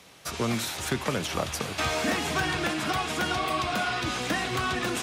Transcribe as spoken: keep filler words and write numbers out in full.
und für College-Schlagzeug.